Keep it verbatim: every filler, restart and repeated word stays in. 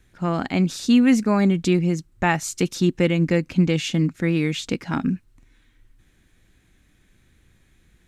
and he was going to do his best to keep it in good condition for years to come.